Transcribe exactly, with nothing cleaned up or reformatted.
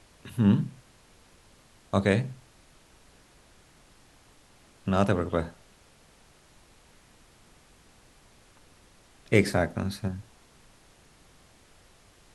Ujú. Ok, no te preocupes. Exacto, sí.